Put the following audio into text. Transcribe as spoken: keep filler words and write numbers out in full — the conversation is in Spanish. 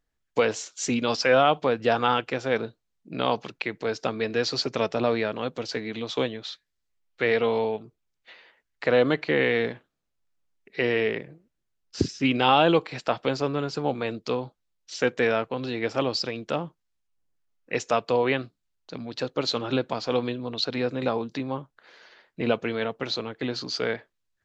Pues si no se da, pues ya nada que hacer. No, porque pues también de eso se trata la vida, ¿no? De perseguir los sueños. Pero créeme que eh, si nada de lo que estás pensando en ese momento se te da cuando llegues a los treinta, está todo bien. A muchas personas le pasa lo mismo, no serías ni la última ni la primera persona que le sucede.